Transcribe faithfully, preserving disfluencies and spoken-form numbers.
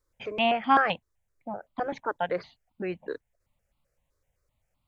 ですね。はい。楽しかったです。クイズ。